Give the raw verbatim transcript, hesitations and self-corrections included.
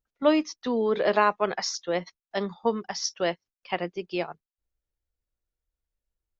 Fflwyd dŵr yr Afon Ystwyth yng Nghwm Ystwyth, Ceredigion.